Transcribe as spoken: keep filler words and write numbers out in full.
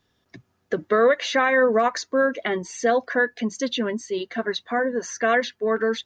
The Berwickshire, Roxburgh and Selkirk constituency covers part of the Scottish Borders